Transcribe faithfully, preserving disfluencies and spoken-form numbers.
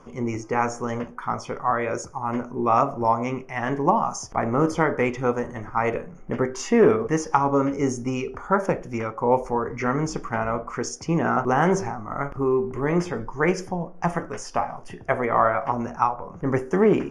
in these dazzling concert arias on love, longing, and loss by Mozart, Beethoven, and Haydn. Number two, this album is the perfect vehicle for German soprano Christina Landshammer, who brings her graceful, effortless style to every aria on the album. Number three,